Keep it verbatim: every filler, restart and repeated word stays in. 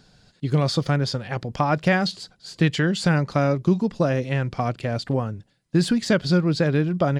You can also find us on Apple Podcasts, Stitcher, SoundCloud, Google Play, and Podcast One. This week's episode was edited by Nicole